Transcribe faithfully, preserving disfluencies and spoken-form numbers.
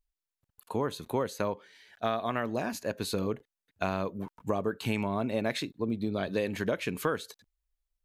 Of course, of course. So uh, on our last episode, uh, Robert came on, and actually, let me do my, the introduction first.